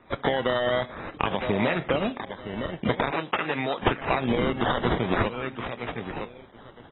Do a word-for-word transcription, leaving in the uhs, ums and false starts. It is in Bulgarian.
такова, а в момента, да кажем, че не може, че това не е достатъчно висок.